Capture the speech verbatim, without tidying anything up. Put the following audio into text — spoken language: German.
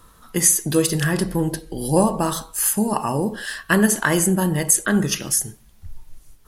ist durch den Haltepunkt Rohrbach-Vorau an das Eisenbahnnetz angeschlossen.